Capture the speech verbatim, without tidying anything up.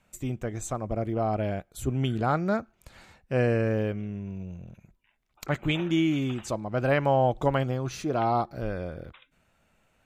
distinte che stanno per arrivare sul Milan, ehm, e quindi insomma vedremo come ne uscirà eh,